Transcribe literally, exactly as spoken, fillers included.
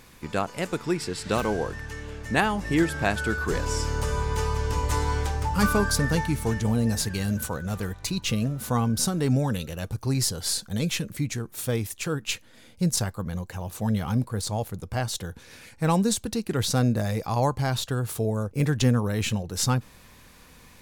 epiclesis dot org. Now, here's Pastor Chris. Hi, folks, and thank you for joining us again for another teaching from Sunday morning at Epiclesis, an ancient future faith church in Sacramento, California. I'm Chris Alford, the pastor, and on this particular Sunday, our pastor for intergenerational discipleship